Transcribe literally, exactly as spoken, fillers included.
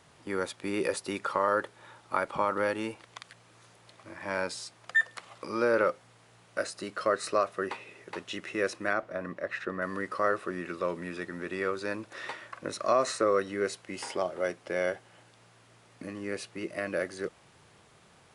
U S B, S D card, iPod ready. It has a little S D card slot for the G P S map and an extra memory card for you to load music and videos in. There's also a U S B slot right there, and U S B and exit.